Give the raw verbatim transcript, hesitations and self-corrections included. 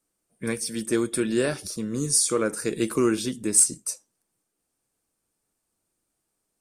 Une activité hôtelière qui mise sur l'attrait écologique des sites.